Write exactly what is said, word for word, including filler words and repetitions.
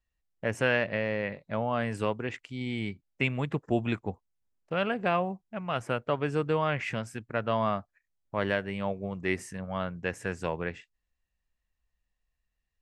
Essa é, é umas obras que tem muito público. Então é legal, é massa. Talvez eu dê uma chance para dar uma olhada em algum desse, uma dessas obras.